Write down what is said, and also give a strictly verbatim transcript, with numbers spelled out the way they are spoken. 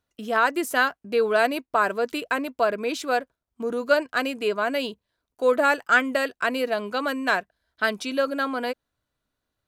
ह्या दिसा देवळांनी पार्वती आनी परमेश्वर, मुरुगन आनी देवानई, कोढाल आंडल आनी रंगमन्नार हांचीं लग्नां मनयतात.